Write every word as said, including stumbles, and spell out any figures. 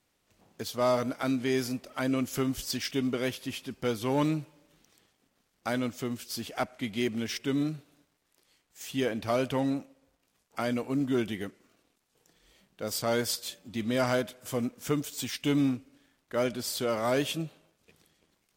Es waren anwesend einundfünfzig stimmberechtigte Personen, einundfünfzig abgegebene Stimmen, vier Enthaltungen, eine ungültige. Das heißt, die Mehrheit von fünfzig Stimmen galt es zu erreichen.